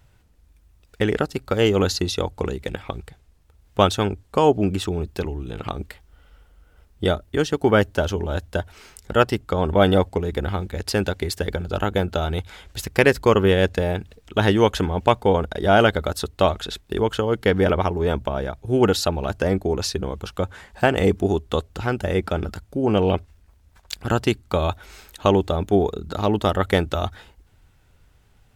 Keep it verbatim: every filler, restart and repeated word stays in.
Eli ratikka ei ole siis joukkoliikennehanke, vaan se on kaupunkisuunnittelullinen hanke. Ja jos joku väittää sulla, että ratikka on vain joukkoliikennehanke, että sen takia sitä ei kannata rakentaa, niin pistä kädet korvien eteen, lähde juoksemaan pakoon ja äläkä katso taakse. Juokse oikein vielä vähän lujempaa ja huuda samalla, että en kuule sinua, koska hän ei puhu totta. Häntä ei kannata kuunnella. Ratikkaa halutaan, puh- halutaan rakentaa